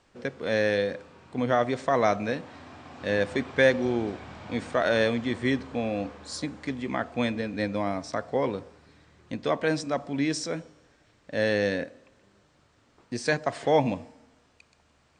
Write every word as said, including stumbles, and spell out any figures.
Até, é, como eu já havia falado, né? É, foi pego um, infra, é, um indivíduo com cinco quilos de maconha dentro, dentro de uma sacola. Então, a presença da polícia, é, de certa forma,